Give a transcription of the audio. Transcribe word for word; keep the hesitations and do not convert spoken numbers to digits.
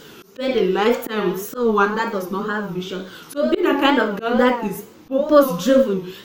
spend a lifetime with someone that does not have vision. So being a kind of girl that is purpose driven,